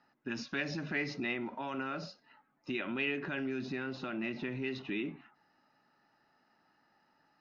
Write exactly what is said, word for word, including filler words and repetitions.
The specific name honors the American Museum of Natural History.